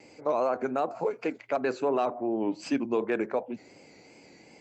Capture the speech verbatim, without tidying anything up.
O Agnaldo foi quem cabeçou lá com o Ciro Nogueira.